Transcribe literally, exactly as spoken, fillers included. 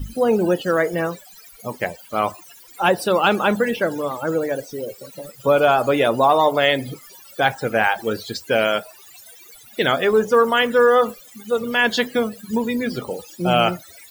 playing The Witcher right now. Okay, well, I so I'm I'm pretty sure I'm wrong. I really got to see it. Okay. But uh, but yeah, La La Land. Back to that was just uh, you know, it was a reminder of the magic of movie musicals. Mm-hmm. Uh,